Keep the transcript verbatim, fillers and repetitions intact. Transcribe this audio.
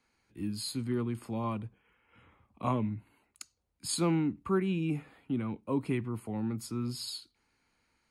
is severely flawed. Um, some pretty, you know, okay performances